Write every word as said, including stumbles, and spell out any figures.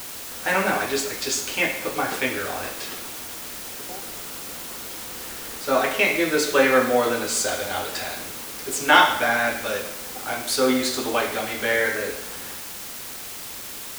I don't know, I just, I just can't put my finger on it. So I can't give this flavor more than a seven out of ten. It's not bad, but I'm so used to the white gummy bear that